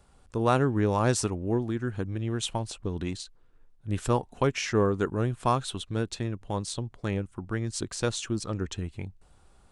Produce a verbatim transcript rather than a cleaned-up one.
The latter realized that a war leader had many responsibilities, and he felt quite sure that Running Fox was meditating upon some plan for bringing success to his undertaking.